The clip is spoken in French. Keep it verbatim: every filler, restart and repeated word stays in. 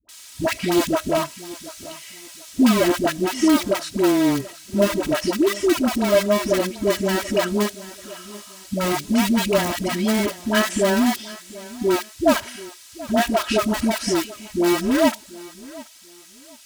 Pourquoi? Il n'y a pas de décès parce que moi je peux pas te décès quand on avance à la vitesse d'un cerveau. Mais des dégâts intérieurs, un service, et pouf, un pare-choc forcé. Et voilà.